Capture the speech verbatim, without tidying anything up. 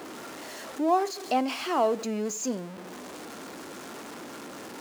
What and how do you sing?